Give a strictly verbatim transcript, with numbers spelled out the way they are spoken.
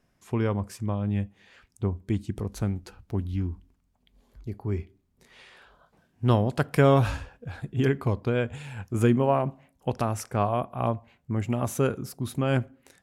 portfolia maximálně do pět procent podílu. Děkuji. No, tak Jirko, to je zajímavá otázka a možná se zkusme